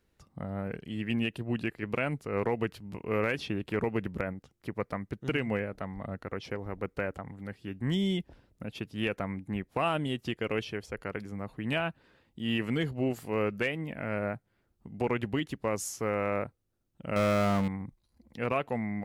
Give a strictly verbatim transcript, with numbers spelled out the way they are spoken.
І він, як і будь-який бренд, робить речі, які робить бренд. Типу там підтримує там, коротше, ЛГБТ, там в них є дні, значить є там дні пам'яті, коротше, всяка різна хуйня. І в них був день боротьби, типу, з е, раком